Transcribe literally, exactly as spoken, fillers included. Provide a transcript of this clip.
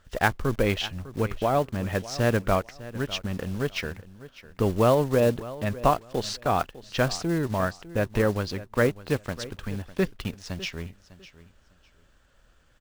with approbation what Wildman had said about Richmond and Richard. The well-read and thoughtful Scott justly remarked that there was a great difference between the fifteenth century